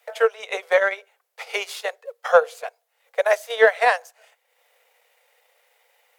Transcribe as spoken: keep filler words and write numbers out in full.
Naturally a very patient person. Can I see your hands?